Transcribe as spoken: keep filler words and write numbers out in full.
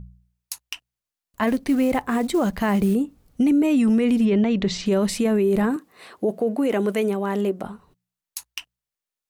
Aruti wĩra a Jua Kali nĩ meyumĩririe na indo ciao cia wĩra gũkũngũĩra mũthenya wa Labour.